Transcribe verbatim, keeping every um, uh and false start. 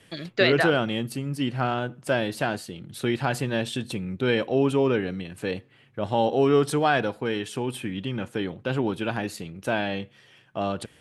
嗯，对的。因为这两年经济它在下行，所以它现在是仅对欧洲的人免费，然后欧洲之外的会收取一定的费用，但是我觉得还行，在呃整